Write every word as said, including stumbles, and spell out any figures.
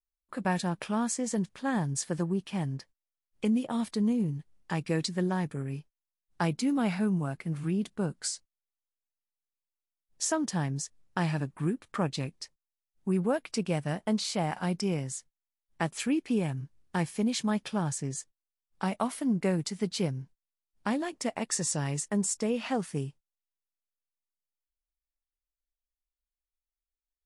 About our classes and plans for the weekend. In the afternoon, I go to the library. I do my homework and read books. Sometimes, I have a group project. We work together and share ideas. At three p.m., I finish my classes. I often go to the gym. I like to exercise and stay healthy.